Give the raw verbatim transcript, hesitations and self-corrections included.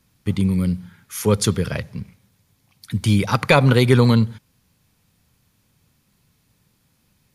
Bedingungen vorzubereiten. Die Abgabenregelungen